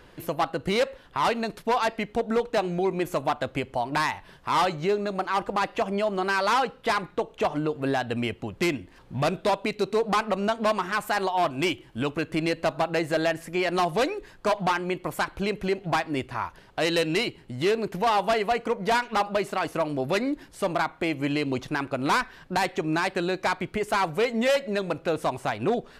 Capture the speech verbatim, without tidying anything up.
สวัสดิภาพหายหนึ่งทั่วไอพิภพลูกแต่งมูลมีสวัสดิภาพผ่องได้หายยืงหนึ่งมันเอากระบาจ่อโยมนาแล้วจำตกจ่อลูกเวลาเดมีปูตินบรรทอปีตัวบ้านดำนักดอมหาแสนละอ่อนนี่ลูกประเทศนี้ตบได้เซเลนสกีนอวิงก็บ้านมีประสาทพลิมพลิมแบบนี้ท่าไอเลนนี้ยืงทั่วไว้ไว้กรุ๊ปย่างดำใบสลายสรองหมู่วิงสำหรับเปวิเลมุชนามกันละได้จุ่มนายตะลือกาปิพิซาเวเยกหนึ่งบรรเทอสองใส่นู่